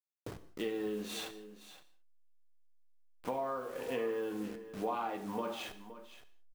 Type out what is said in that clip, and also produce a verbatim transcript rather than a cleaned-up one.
is far and wide much